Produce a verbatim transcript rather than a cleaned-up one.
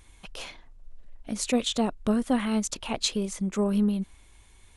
and stretched out both her hands to catch his and draw him in.